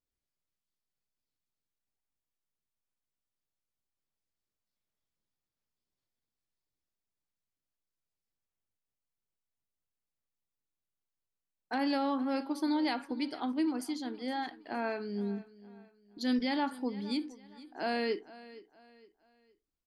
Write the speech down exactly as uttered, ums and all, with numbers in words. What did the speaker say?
Alors, euh, concernant les afrobeats, en vrai, moi aussi, j'aime bien, euh, j'aime bien l'afrobeat. Euh,